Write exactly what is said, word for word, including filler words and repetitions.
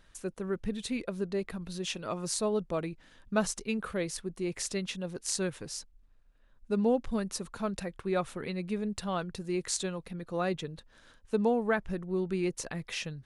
that the rapidity of the decomposition of a solid body must increase with the extension of its surface. The more points of contact we offer in a given time to the external chemical agent, the more rapid will be its action.